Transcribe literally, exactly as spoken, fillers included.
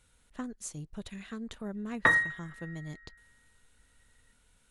Fancy put her hand to her mouth for half a minute.